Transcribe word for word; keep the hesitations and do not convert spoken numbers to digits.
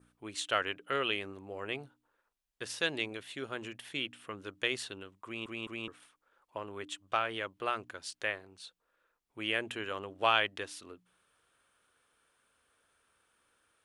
We started early in the morning, ascending a few hundred feet from the basin of green green green on which Bahia Blanca stands. We entered on a wide, desolate